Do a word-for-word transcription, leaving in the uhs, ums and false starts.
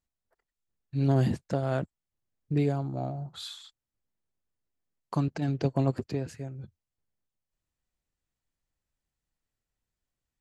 no estar, digamos, contento con lo que estoy haciendo.